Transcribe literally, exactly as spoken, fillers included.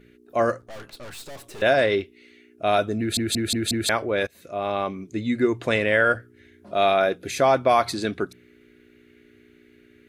our our, our stuff today, uh, the new new new new new out with um, the Yugo Plein Air, uh, Pochade boxes in particular.